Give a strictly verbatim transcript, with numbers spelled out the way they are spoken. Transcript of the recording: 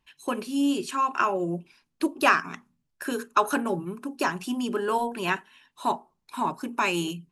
คนที่ชอบเอาทุกอย่างอะคือเอาขนมทุกอย่างที่มีบนโลกเนี้ยหอบหอบขึ้นไป